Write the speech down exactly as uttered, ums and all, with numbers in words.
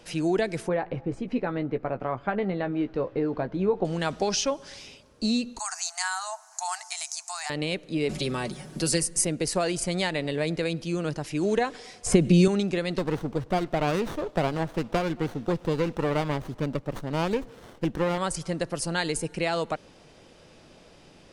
figura que fuera específicamente para trabajar en el ámbito educativo como un apoyo y coordinado con el equipo de ANEP y de primaria. Entonces se empezó a diseñar en el veinte veintiuno esta figura, se pidió un incremento presupuestal para eso, para no afectar el presupuesto del programa de asistentes personales. El programa de asistentes personales es creado para